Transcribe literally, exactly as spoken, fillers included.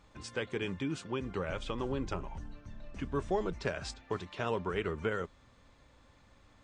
that could induce wind drafts on the wind tunnel. To perform a test or to calibrate or verify